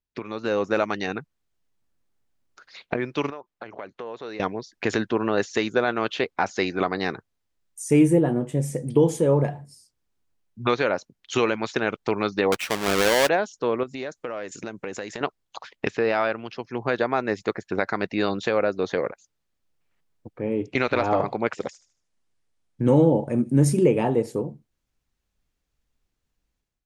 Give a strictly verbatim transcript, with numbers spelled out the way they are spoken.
turnos de dos de la mañana. Hay un turno al cual todos odiamos, que es el turno de seis de la noche a seis de la mañana. Seis de la noche, se- doce horas. Doce horas. Solemos tener turnos de ocho o nueve horas todos los días, pero a veces la empresa dice, no, este día va a haber mucho flujo de llamadas, necesito que estés acá metido once horas, doce horas. Ok, Y no te las pagan wow. como extras. No, em, no es ilegal eso.